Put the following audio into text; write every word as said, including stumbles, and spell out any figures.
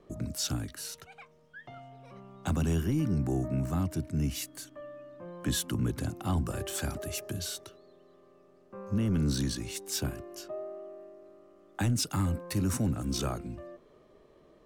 zeigst. Aber der Regenbogen wartet nicht, bis du mit der Arbeit fertig bist. Nehmen Sie sich Zeit. eins a Telefonansagen.